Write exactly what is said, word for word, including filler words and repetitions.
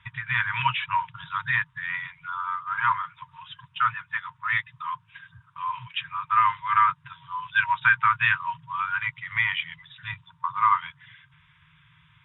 Delle moćno prizadeti in uh, verjamem, da bo s končanjem tega projekta uh, občina Dravograd uh, oziroma vsaj ta del ob uh, reki Meži, Mislinci pa Dravi